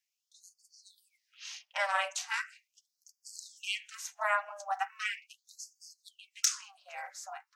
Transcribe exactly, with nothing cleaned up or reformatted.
And I tack this brown one with a magnet in between here, so it